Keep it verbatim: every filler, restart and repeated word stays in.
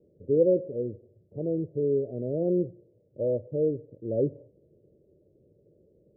David is coming to an end of his life.